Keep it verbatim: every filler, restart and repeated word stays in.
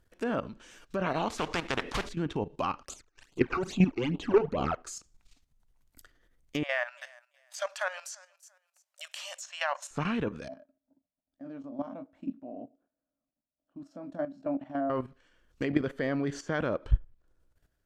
them. But I also think that it puts you into a box. It puts you into a box, and sometimes you can't see outside of that. And there's a lot of people who sometimes don't have maybe the family setup